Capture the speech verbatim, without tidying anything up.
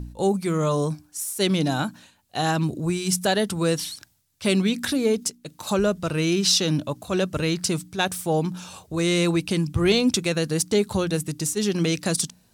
augural seminar, um, we started with, can we create a collaboration or collaborative platform where we can bring together the stakeholders, the decision makers, to